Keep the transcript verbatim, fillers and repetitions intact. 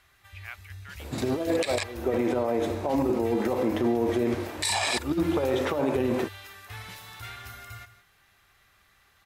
The red player has got his eyes on the ball dropping towards him. The blue player is trying to get into